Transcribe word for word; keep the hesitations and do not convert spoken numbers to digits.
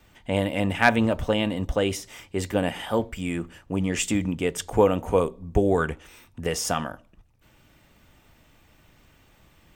And and having a plan in place is going to help you when your student gets quote unquote bored this summer.